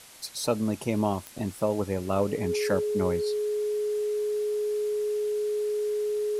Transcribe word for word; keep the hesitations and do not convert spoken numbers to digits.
suddenly came off and fell with a loud and sharp noise.